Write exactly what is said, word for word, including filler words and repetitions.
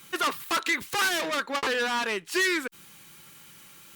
It's a fucking firework while you're at it. Jesus.